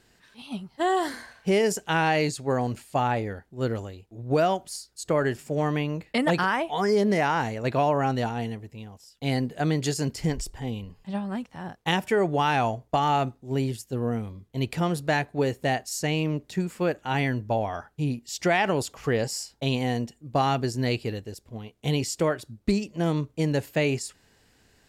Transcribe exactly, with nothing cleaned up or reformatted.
Dang. His eyes were on fire, literally. Whelps started forming. In the like, eye? In the eye, like all around the eye and everything else. And, I mean, just intense pain. I don't like that. After a while, Bob leaves the room, and he comes back with that same two-foot iron bar. He straddles Chris, and Bob is naked at this point, and he starts beating him in the face.